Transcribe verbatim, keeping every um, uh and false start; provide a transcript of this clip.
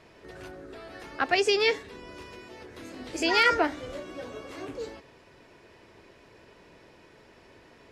Apa isinya? Isinya apa?